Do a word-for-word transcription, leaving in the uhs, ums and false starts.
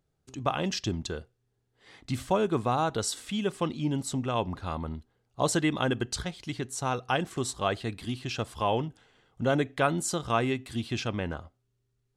übereinstimmte. Die Folge war, dass viele von ihnen zum Glauben kamen, außerdem eine beträchtliche Zahl einflussreicher griechischer Frauen und eine ganze Reihe griechischer Männer.